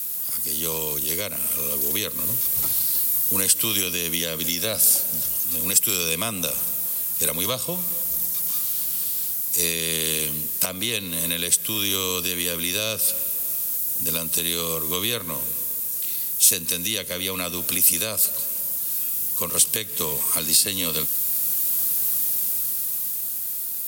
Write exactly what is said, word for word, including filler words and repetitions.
a que yo llegara al gobierno, ¿no? Un estudio de viabilidad, un estudio de demanda era muy bajo. Eh, también en el estudio de viabilidad del anterior gobierno se entendía que había una duplicidad con respecto al diseño del